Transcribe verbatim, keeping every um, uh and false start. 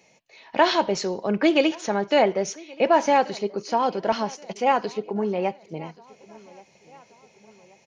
Rahapesu on kõige lihtsamalt öeldes ebaseaduslikult saadud rahast seadusliku mulje jätmine.